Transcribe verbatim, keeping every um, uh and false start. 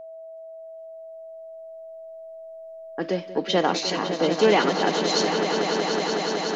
啊，对，我不知道是差的，对，就两个小时。